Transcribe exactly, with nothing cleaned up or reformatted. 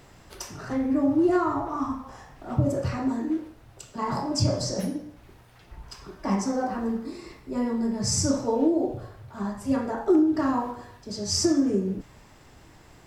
很荣耀啊，或者他们来呼求神，感受到他们要用那个死活物啊这样的恩膏，就是圣灵。